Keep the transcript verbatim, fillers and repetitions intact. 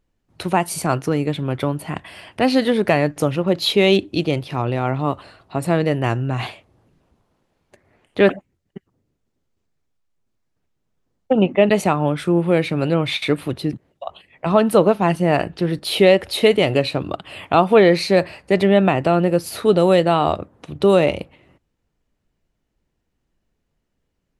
突发奇想做一个什么中餐，但是就是感觉总是会缺一点调料，然后好像有点难买。就就你跟着小红书或者什么那种食谱去做，然后你总会发现就是缺缺点个什么，然后或者是在这边买到那个醋的味道不对。